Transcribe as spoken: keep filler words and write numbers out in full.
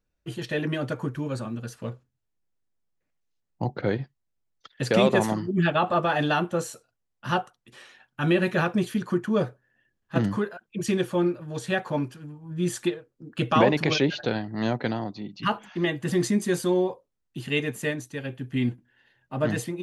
Ich stelle mir unter Kultur was anderes vor. Okay. Es Ja, klingt da jetzt von man. oben herab, aber ein Land, das hat, Amerika hat nicht viel Kultur. Hat Hm. Kul im Sinne von, wo es herkommt, wie es ge Wenig gebaut wurde. Geschichte, ja genau. Die, die, Hat, ich meine, deswegen sind sie ja so, ich rede jetzt sehr in Stereotypien, aber hm. deswegen